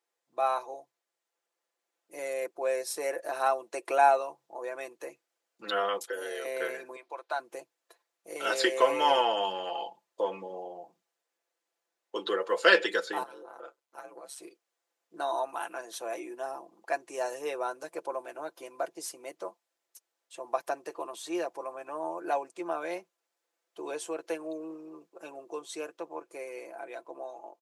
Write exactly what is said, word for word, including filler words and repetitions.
bajo, eh, puede ser ajá, un teclado, obviamente. Ah, ok, eh, ok. Muy importante. Así eh, como, como cultura profética, sí. Algo, algo así. No, mano, eso hay una cantidad de bandas que por lo menos aquí en Barquisimeto son bastante conocidas. Por lo menos la última vez tuve suerte en un, en un concierto porque había como